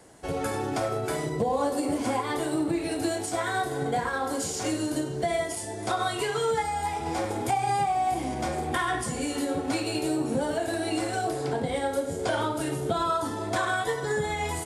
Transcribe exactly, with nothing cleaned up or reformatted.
Boy, we had a real good time, and I wish you the best on your way. I didn't mean to hurt you, I never thought we'd fall.